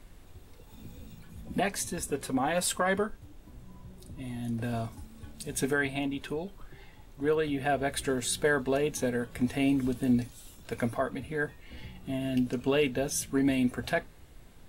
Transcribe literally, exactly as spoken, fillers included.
Next is the Tamiya Scriber, and uh, it's a very handy tool. Really, you have extra spare blades that are contained within the, the compartment here, and the blade does remain protect,